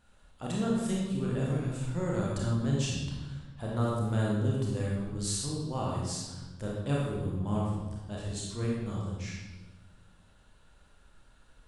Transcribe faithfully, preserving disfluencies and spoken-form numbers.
I do not think you would ever have heard our town mentioned, had not the man lived there who was so wise that everyone marveled at his great knowledge.